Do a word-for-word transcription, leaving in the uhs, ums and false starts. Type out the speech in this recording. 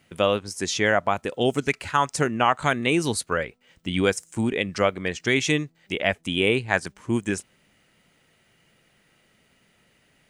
Developments to share about the over-the-counter Narcan nasal spray. The U S Food and Drug Administration, the F D A, has approved this